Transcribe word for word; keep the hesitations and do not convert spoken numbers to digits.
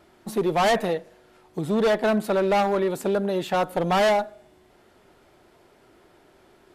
से रिवायत है, हुजूर अकरम सल्लल्लाहु अलैहि वसल्लम ने इरशाद फरमाया,